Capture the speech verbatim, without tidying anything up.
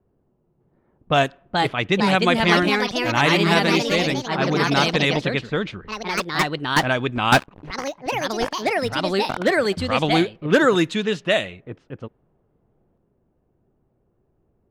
But, but if I didn't have my parents, my parents and I didn't have any savings, I would have not been able to get surgery. I would not. And I would not. Probably, literally, literally, probably, literally to this day. Literally to this day. It's, it's a.